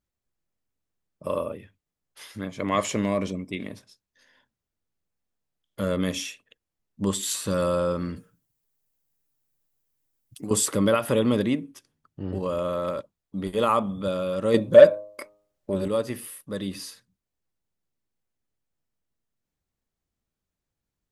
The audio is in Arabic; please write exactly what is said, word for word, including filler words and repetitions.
اه يا ماشي، ما اعرفش ان هو ارجنتيني اساسا. آه ماشي. بص آه بص كان بيلعب في ريال مدريد، مم. وبيلعب آه، رايت باك، ودلوقتي في باريس.